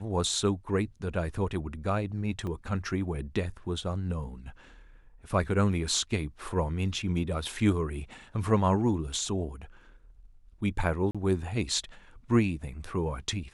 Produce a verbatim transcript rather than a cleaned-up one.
was so great that I thought it would guide me to a country where death was unknown. If I could only escape from Inchimida's fury and from our ruler's sword. We paddled with haste, breathing through our teeth.